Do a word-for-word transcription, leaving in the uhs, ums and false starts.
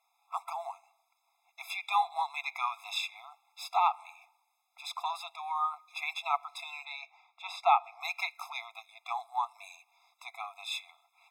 I'm going. If you don't want me to go this year, stop me. Just close a door, change an opportunity. Just stop me. Make it clear that you don't want me to go this year.